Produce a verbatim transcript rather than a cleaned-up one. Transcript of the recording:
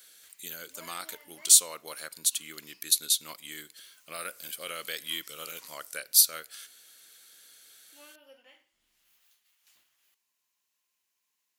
you know, the market will decide what happens to you and your business, not you. And I don't, I don't know about you, but I don't like that. So